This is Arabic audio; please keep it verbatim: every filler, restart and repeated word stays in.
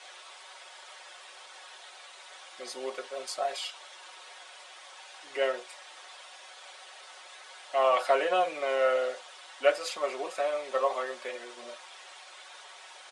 مظبوط الفنس، عاش جامد. اه خلينا ن... دلوقتي مش مشغول، خلينا نجربها جيم تاني بإذن الله.